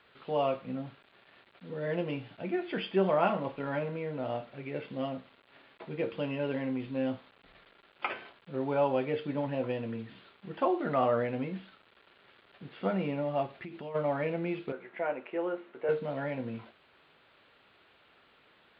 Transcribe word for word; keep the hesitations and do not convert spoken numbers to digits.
o'clock, you know. We're our enemy. I guess they're still, or I don't know if they're our enemy or not. I guess not. We got plenty of other enemies now. Or, well, I guess we don't have enemies. We're told they're not our enemies. It's funny, you know, how people aren't our enemies, but they're trying to kill us, but that's not our enemy.